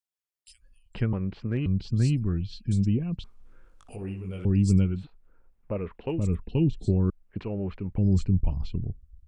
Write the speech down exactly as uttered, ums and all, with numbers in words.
Kinlan's neighbors in the apps, or even at, or even at a, about as close, about as close quarter, it's almost almost impossible.